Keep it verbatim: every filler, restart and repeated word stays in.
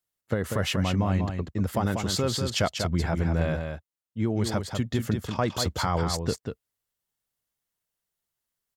very fresh in my mind. In the financial services chapter we have in there, you always have two different types of powers that